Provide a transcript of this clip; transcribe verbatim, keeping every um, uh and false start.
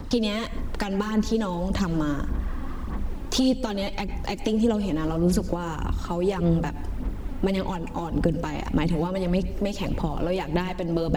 ทีเนี้ยการบ้านที่น้องทำมาที่ตอนนี้ acting ที่เราเห็นอะเรารู้สึกว่าเขายังแบบมันยังอ่อนๆเกินไปอะหมายถึงว่ามันยังไม่ไม่แข็งพอเราอยากได้เป็นเบอร์